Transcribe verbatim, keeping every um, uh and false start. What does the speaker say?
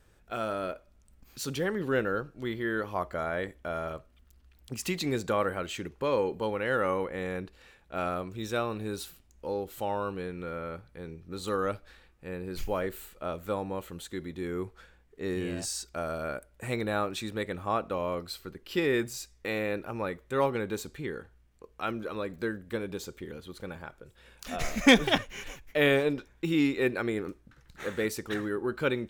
Uh, so Jeremy Renner, we hear Hawkeye. Uh, he's teaching his daughter how to shoot a bow, bow and arrow, and um, he's out on his old farm in uh, in Missouri, and his wife uh, Velma from Scooby Doo is yeah. uh, hanging out, and she's making hot dogs for the kids, and I'm like, they're all gonna disappear. I'm, I'm like, they're gonna disappear. That's what's gonna happen. Uh, and he, and I mean, basically, we're we're cutting